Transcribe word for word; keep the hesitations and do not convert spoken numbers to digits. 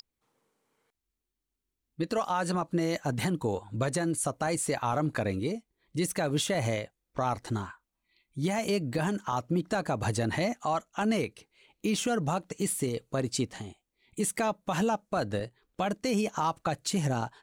मित्रों, आज हम अपने अध्ययन को भजन सत्ताईस से आरंभ करेंगे, जिसका विषय है प्रार्थना। यह एक गहन आत्मिकता का भजन है और अनेक ईश्वर भक्त इससे परिचित हैं। इसका पहला पद पढ़ते ही आपका चेहरा